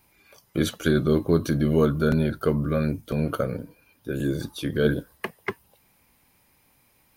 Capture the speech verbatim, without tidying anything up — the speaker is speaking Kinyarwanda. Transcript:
Visi Perezida wa Cote d'Ivoire Daniel Keblan Tounkara yageze i Kigali.